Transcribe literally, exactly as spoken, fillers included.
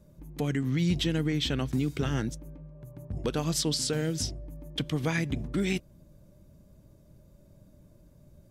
for the regeneration of new plants, but also serves to provide the great